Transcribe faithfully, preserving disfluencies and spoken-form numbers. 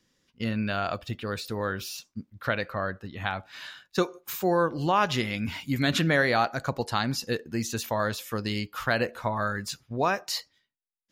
in uh, a particular store's credit card that you have. So for lodging, you've mentioned Marriott a couple times, at least as far as for the credit cards. What